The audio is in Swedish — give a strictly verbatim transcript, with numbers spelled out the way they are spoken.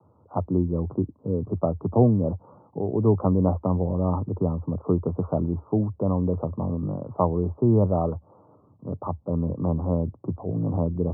att bli och klippa kuponger. Och, och då kan det nästan vara lite grann som att skjuta sig själv i foten om det är så att man favoriserar papper med, med en hög kupong, en hög